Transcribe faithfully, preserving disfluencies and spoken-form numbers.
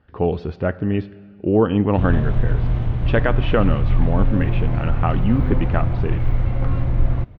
cholecystectomies, or inguinal hernia repairs. Check out the show notes for more information on how you could be compensated.